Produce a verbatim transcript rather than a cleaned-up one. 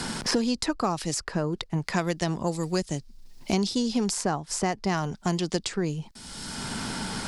So he took off his coat and covered them over with it, and he himself sat down under the tree.